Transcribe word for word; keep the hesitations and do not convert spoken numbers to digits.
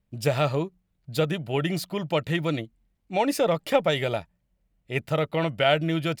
ଯାହାହଉ, ଯଦି boarding school ପଠେଇବନି, ମଣିଷ ରକ୍ଷା ପାଇଗଲା । ଏଥର କ'ଣ ବ୍ୟାଡ଼୍ ନ୍ୟୁଜ୍ ଅଛି?